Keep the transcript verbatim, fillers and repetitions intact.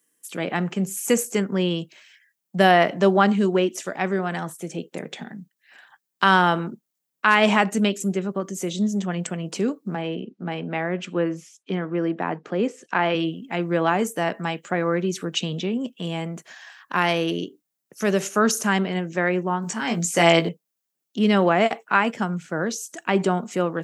right? I'm consistently the, the one who waits for everyone else to take their turn. Um, I had to make some difficult decisions in twenty twenty-two. My, my marriage was in a really bad place. I, I realized that my priorities were changing, and I, for the first time in a very long time, said, you know what? I come first. I don't feel